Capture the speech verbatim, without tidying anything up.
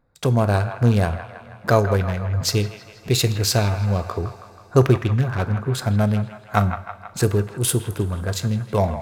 स्टमारा मैया गावबायनाय मोनसे बेसेन गोसा मुवाखौ होफैफिननो हागोनखौ साननानै आं जोबोद उसुखुथु मोनगासिनो दं।